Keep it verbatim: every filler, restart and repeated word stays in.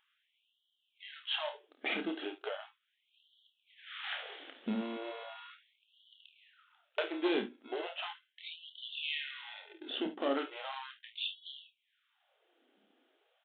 수업해도 될까? 음, 아 근데 뭐는 좀 소파를 밀어